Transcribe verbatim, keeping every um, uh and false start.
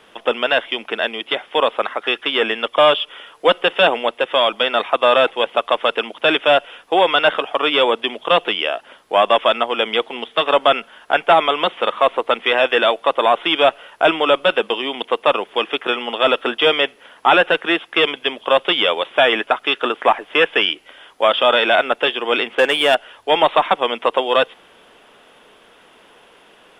المناخ يمكن أن يتيح فرصا حقيقية للنقاش والتفاهم والتفاعل بين الحضارات والثقافات المختلفة هو مناخ الحرية والديمقراطية. وأضاف أنه لم يكن مستغربا أن تعمل مصر خاصة في هذه الأوقات العصيبة الملبدة بغيوم التطرف والفكر المنغلق الجامد على تكريس قيم الديمقراطية والسعي لتحقيق الإصلاح السياسي. وأشار إلى أن التجربة الإنسانية وما صاحبها من تطورات